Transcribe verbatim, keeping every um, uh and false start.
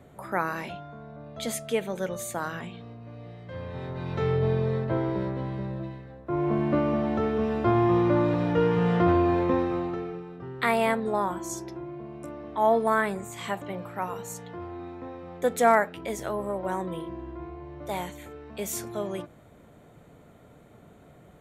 cry, just give a little sigh. I am lost. All lines have been crossed. The dark is overwhelming. Death is slowly